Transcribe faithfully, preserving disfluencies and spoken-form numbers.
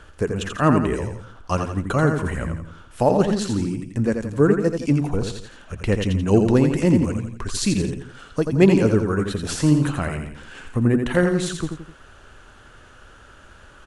that Mister Armadale, out of regard for him, followed his lead, and that the verdict at the inquest, attaching no blame to anybody, proceeded, like many other verdicts of the same kind, from an entirely super...